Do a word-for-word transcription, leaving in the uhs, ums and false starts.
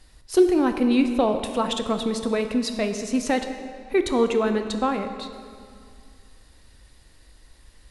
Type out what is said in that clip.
Something like a new thought flashed across Mister Wakem's face as he said, "Who told you I meant to buy it?"